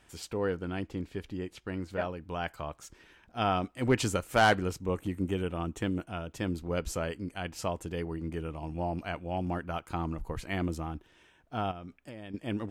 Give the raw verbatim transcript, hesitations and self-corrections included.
the story of the nineteen fifty-eight Springs Valley yep. Blackhawks, um, which is a fabulous book. You can get it on Tim uh, Tim's website. And I saw today where you can get it on Wal- at walmart dot com and, of course, Amazon. Um, and, and